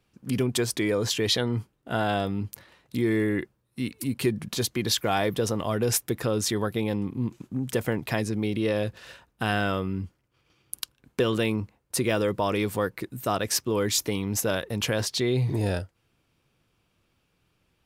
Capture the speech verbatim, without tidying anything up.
you don't just do illustration. Um, you're you, you could just be described as an artist because you're working in m- different kinds of media, um, building together a body of work that explores themes that interest you. Yeah.